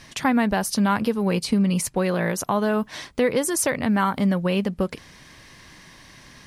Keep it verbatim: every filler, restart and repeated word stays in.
Try my best to not give away too many spoilers, although there is a certain amount in the way the book